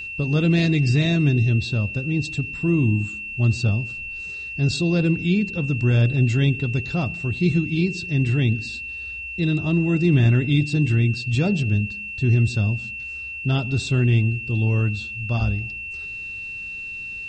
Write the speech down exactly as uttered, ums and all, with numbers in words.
But let a man examine himself. That means to prove oneself. And so let him eat of the bread and drink of the cup. For he who eats and drinks in an unworthy manner eats and drinks judgment to himself, not discerning the Lord's body.